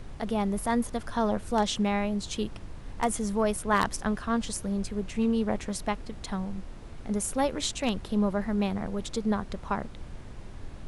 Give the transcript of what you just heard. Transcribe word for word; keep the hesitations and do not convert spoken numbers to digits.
Again, the sensitive color flushed Marian's cheek, as his voice lapsed unconsciously into a dreamy retrospective tone, and a slight restraint came over her manner which did not depart.